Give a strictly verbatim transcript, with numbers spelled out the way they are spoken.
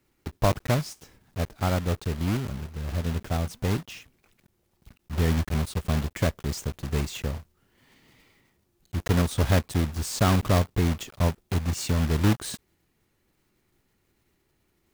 podcast at ara dot l u under the Head in the Clouds page. There you can also find the track list of today's show. You can also head to the SoundCloud page of Edition Deluxe